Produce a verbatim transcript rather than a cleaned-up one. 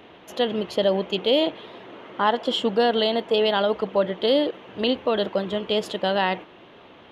custard மிக்சரை ஊற்றிட்டு அரைச்ச சுகர்லேன்னு தேவையான அளவுக்கு போட்டுட்டு மில்க் பவுடர் கொஞ்சம் டேஸ்ட்டுக்காக ஆட்